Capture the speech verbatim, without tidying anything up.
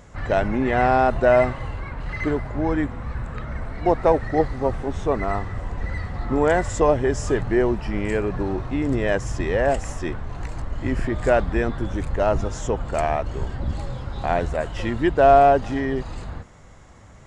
caminhada, procure botar o corpo para funcionar. Não é só receber o dinheiro do I N S S e ficar dentro de casa socado. Faz atividade,